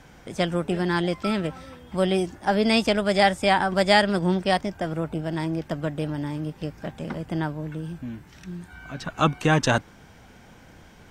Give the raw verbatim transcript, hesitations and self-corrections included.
चल रोटी बना लेते हैं। बोले अभी नहीं, चलो बाजार से बाजार में घूम के आते हैं तब रोटी बनाएंगे, तब बर्थडे मनाएंगे, केक कटेगा, इतना बोली है। अच्छा अब क्या चाहते